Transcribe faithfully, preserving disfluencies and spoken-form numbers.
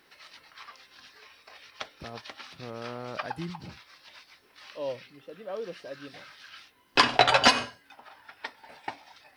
طب آه، قديم؟ اه مش قديم قوي بس قديم.